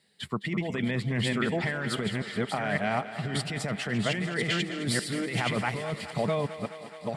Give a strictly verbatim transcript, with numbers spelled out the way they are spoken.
For people, they minister to parents with uh, whose kids have transgender issues. They have a book called